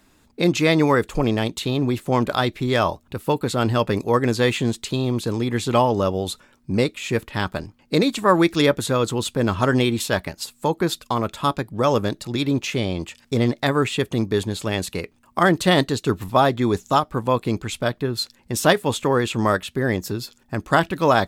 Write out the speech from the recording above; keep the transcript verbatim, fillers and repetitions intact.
In January of twenty nineteen, we formed I P L to focus on helping organizations, teams, and leaders at all levels make shift happen. In each of our weekly episodes, we'll spend one hundred eighty seconds focused on a topic relevant to leading change in an ever-shifting business landscape. Our intent is to provide you with thought-provoking perspectives, insightful stories from our experiences, and practical actions